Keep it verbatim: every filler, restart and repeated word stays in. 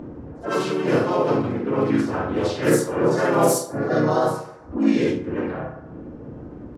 私の宮川番組プロデューサー、三好です。おはようございます。おはようございます。